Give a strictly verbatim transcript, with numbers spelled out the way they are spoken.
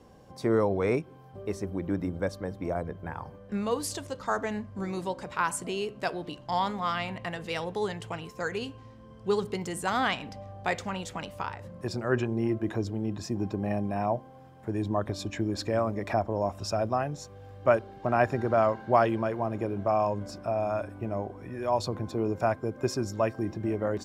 Material way is if we do the investments behind it now. Most of the carbon removal capacity that will be online and available in twenty thirty will have been designed by twenty twenty-five. It's an urgent need because we need to see the demand now for these markets to truly scale and get capital off the sidelines. But when I think about why you might want to get involved, uh, you know, you also consider the fact that this is likely to be a very